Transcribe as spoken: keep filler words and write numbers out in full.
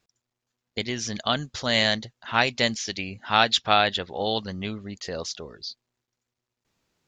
It is an unplanned, high-density hodgepodge of old and new retail stores.